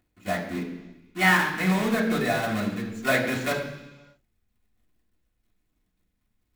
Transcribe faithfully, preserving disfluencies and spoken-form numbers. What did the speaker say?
Exactly. Yeah, they hold that to the animals. It's like this.